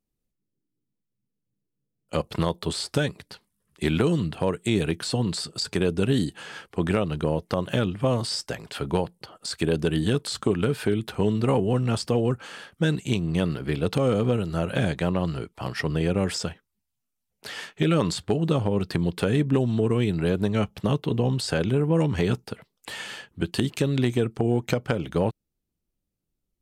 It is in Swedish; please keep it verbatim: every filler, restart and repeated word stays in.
Öppnat och stängt. I Lund har Erikssons skrädderi på Grönnegatan elva stängt för gott. Skrädderiet skulle fyllt hundra år nästa år, men ingen ville ta över när ägarna nu pensionerar sig. I Lönsboda har Timotej blommor och inredning öppnat och de säljer vad de heter. Butiken ligger på Kapellgatan.